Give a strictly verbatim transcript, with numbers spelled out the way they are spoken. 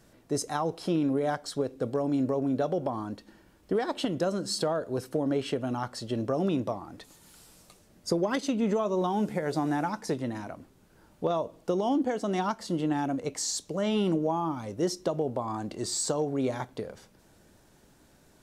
This alkene reacts with the bromine-bromine double bond. The reaction doesn't start with formation of an oxygen-bromine bond. So why should you draw the lone pairs on that oxygen atom? Well, the lone pairs on the oxygen atom explain why this double bond is so reactive.